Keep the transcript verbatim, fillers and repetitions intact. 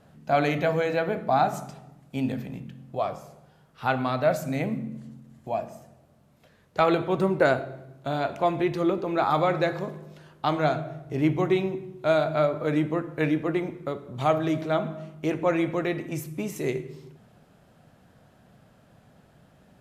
তাহলে এটা হয়ে যাবে past indefinite was, her mother's name was. তাহলে প্রথমটা কমপ্লিট হলো। তোমরা আবার দেখো, আমরা রিপোর্টিং রিপোর্ট রিপোর্টিং ভার্ব লিখলাম, এরপর রিপোর্টেড স্পিচে